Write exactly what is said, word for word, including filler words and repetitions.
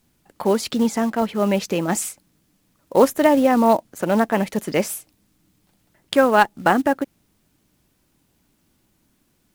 公式に参加を表明しています。オーストラリアもその中の一つです。今日は万博